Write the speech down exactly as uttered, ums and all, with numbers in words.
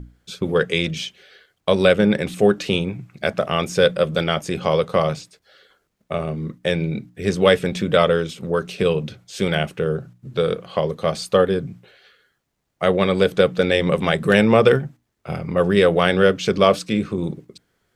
who were age eleven and fourteen at the onset of the Nazi Holocaust. Um, and his wife and two daughters were killed soon after the Holocaust started. I want to lift up the name of my grandmother, uh, Maria Weinreb Szydlowski, who